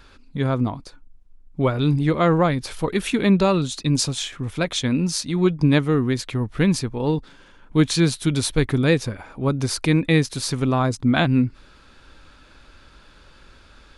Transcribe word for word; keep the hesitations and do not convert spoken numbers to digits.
You have not. Well, you are right, for if you indulged in such reflections, you would never risk your principle, which is to the speculator what the skin is to civilized men.